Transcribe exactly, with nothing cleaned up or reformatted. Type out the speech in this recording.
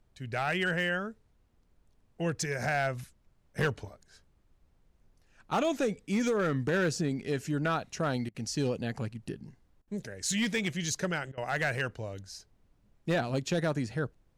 to dye your hair or to have hair plugs? I don't think either are embarrassing if you're not trying to conceal it and act like you didn't. Okay, so you think if you just come out and go, I got hair plugs. Yeah, like check out these hair